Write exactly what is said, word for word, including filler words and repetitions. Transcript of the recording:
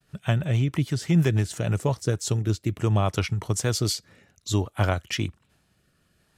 ein erhebliches Hindernis für eine Fortsetzung des diplomatischen Prozesses, so Arakci.